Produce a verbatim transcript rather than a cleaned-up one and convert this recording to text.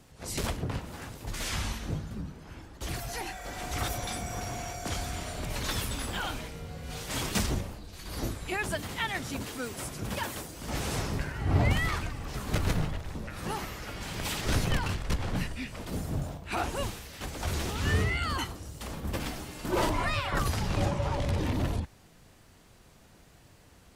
Here's an energy boost.